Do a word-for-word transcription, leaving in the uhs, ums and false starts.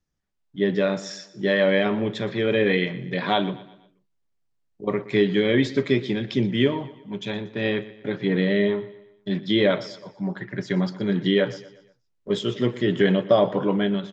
y ellas ya había mucha fiebre de, de Halo, porque yo he visto que aquí en el Quindío mucha gente prefiere el Gears o como que creció más con el Gears, o eso es lo que yo he notado por lo menos.